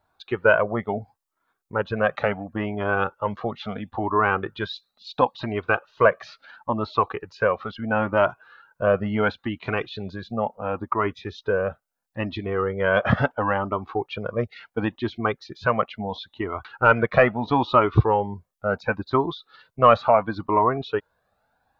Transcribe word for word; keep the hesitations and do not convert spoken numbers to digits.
Let's give that a wiggle. Imagine that cable being uh, unfortunately pulled around. It just stops any of that flex on the socket itself. As we know that uh, the U S B connections is not uh, the greatest uh, engineering uh, around, unfortunately, but it just makes it so much more secure. And the cable's also from uh, Tether Tools. Nice high visible orange. So